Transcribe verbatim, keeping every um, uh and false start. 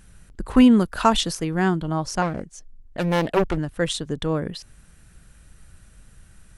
The queen looked cautiously round on all sides, and then opened the first of the doors.